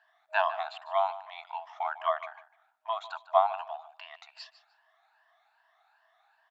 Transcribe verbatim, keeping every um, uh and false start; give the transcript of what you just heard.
Thou hast wronged me, O far darter, most abominable of deities.